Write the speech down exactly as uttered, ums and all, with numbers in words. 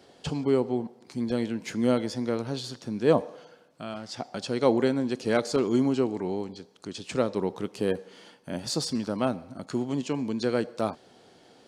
첨부 여부 굉장히 좀 중요하게 생각을 하셨을 텐데요. 아, 자, 저희가 올해는 이제 계약서를 의무적으로 이제 그 제출하도록 그렇게 했었습니다만 그 부분이 좀 문제가 있다.